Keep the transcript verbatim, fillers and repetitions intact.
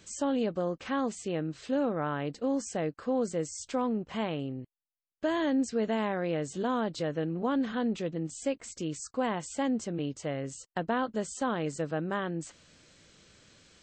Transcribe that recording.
soluble calcium fluoride also causes strong pain. Burns with areas larger than one hundred sixty square centimeters, about the size of a man's